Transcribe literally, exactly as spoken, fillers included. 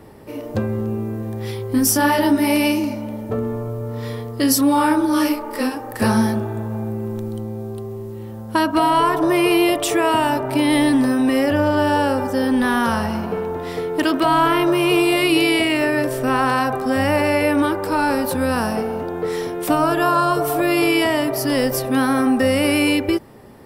Inside of me is warm like a gun. I bought me a truck in the middle of the night. It'll buy me a year if I play my cards right. Photo-free exits from baby